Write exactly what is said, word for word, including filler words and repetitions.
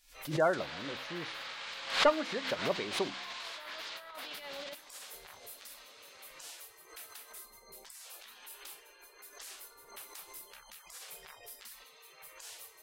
一点冷门的知识。当时整个北宋